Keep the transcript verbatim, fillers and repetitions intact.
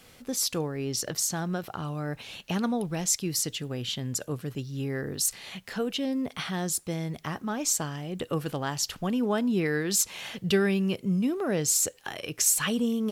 the stories of some of our animal rescue situations over the years. Kojin has been at my side over the last twenty-one years during numerous uh, exciting